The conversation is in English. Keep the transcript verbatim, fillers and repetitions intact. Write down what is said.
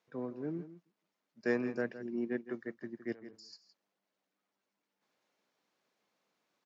Told him then that he needed to get to the pyramids.